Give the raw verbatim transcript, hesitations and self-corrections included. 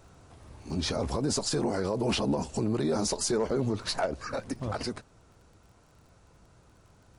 مانيش عارف، غادي نسقسي روحي غادو ان شاء الله نكون مريح، نسقسي روحي ونقول لك شحال هذيك.